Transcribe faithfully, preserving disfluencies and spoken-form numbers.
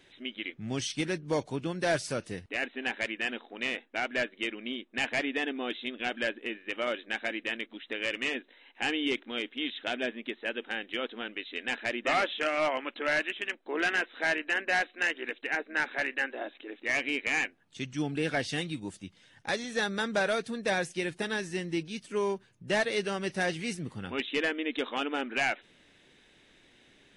میگیریم. مشکلت با کدوم درساته؟ درس نخریدن خونه قبل از گرونی، نخریدن ماشین قبل از ازدواج، نخریدن گوشت قرمز همین یک ماه پیش قبل از اینکه صد و پنجاه تومن بشه، نخریدن. باشه آقا متوجه شدیم کلا از خریدن درس نگرفتی، از نخریدن درس گرفتی. دقیقاً. چه جمله قشنگی گفتی. عزیزم من براتون درس گرفتن از زندگیت رو در ادامه تجویز میکنم. مشکلم اینه که خانمم رفت.